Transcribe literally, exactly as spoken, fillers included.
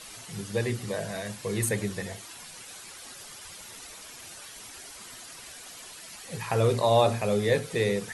بالنسبه لي بتبقى كويسه جدا يعني. الحلويات اه الحلويات